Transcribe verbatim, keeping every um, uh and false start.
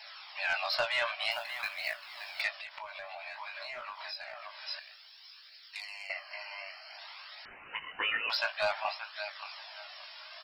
Mira, no sabía bien, sabía bien qué tipo de memoria tenía o lo que sea, lo que sea. Eh, eh, cerca de